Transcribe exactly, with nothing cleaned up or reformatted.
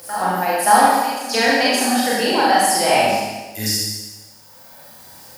Someone fight self. Jared, thanks so much for being with us today. Is